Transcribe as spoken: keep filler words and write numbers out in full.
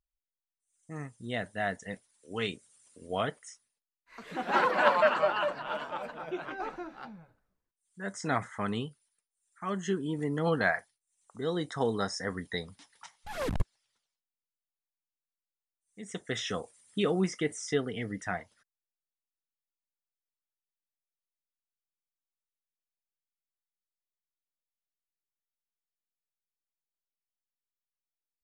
Hmm, yeah, that's it. Wait, what? That's not funny. How'd you even know that? Billy told us everything. It's official. He always gets silly every time.